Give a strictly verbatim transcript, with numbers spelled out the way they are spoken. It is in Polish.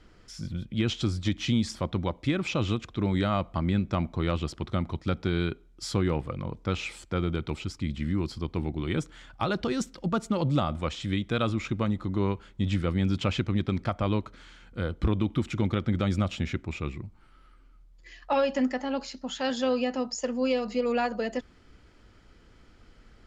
jeszcze z dzieciństwa. To była pierwsza rzecz, którą ja pamiętam, kojarzę, spotkałem kotlety sojowe. No, też wtedy to wszystkich dziwiło, co to, to w ogóle jest, ale to jest obecne od lat właściwie i teraz już chyba nikogo nie dziwi. W międzyczasie pewnie ten katalog produktów czy konkretnych dań znacznie się poszerzył. Oj, ten katalog się poszerzył, ja to obserwuję od wielu lat, bo ja też